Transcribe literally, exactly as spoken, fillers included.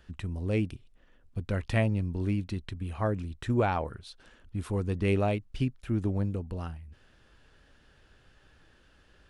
to Milady, but D'Artagnan believed it to be hardly two hours before the daylight peeped through the window blind.